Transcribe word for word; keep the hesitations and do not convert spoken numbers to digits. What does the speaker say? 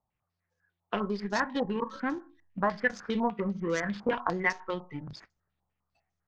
El bisbat de Durham va exercir molta influència al llarg del temps.